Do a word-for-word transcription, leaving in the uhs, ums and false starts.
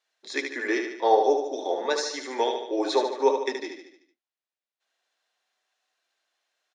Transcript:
Séculé en recourant massivement aux emplois aidés.